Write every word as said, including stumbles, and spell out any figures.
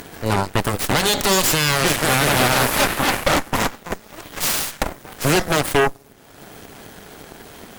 Nah, betul. Magnétose. Vous êtes mon faux.